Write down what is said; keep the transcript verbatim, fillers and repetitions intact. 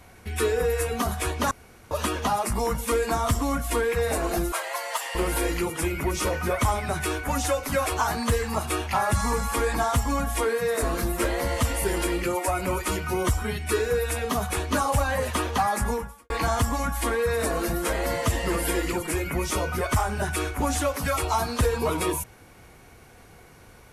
A good friend, a good friend. Don't say you clean, push up your hand, push up your hand them. A good friend, a good friend. Say we don't want no hypocrite them. Now I, a good friend, a good friend. Don't say you clean, push up your hand, push up your hand them.